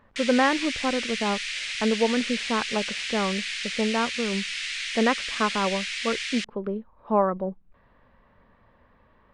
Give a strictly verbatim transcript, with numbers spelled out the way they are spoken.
To the man who plotted without, and the woman who sat like a stone within that room, the next half hour were equally horrible.